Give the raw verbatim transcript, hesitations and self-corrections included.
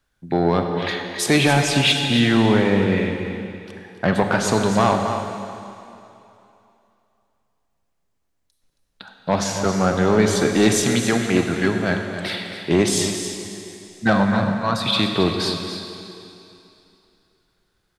Boa. Você já assistiu é, A Invocação do Mal? Nossa, mano, eu- esse, esse me deu medo, viu, velho? Esse. Não, não, não assisti todos.